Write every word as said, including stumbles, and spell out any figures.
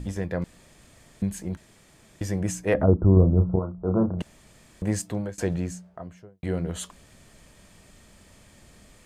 isn't a means in using this A I tool on your phone. You're going to get these two messages I'm showing you on your screen.